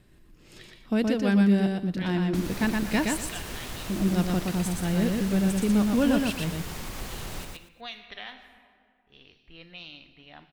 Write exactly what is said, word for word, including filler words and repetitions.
Heute wollen wir mit einem bekannten Gast in unserer Podcast-Reihe über das Thema Urlaub sprechen.